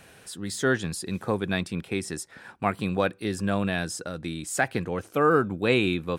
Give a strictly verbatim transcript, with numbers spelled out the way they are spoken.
resurgence in COVID nineteen cases, marking what is known as uh, the second or third wave of